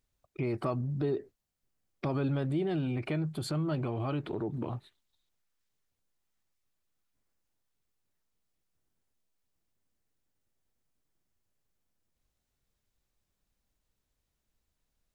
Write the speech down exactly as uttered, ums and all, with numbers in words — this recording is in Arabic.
اوكي. طب طب المدينة اللي كانت تسمى جوهرة أوروبا.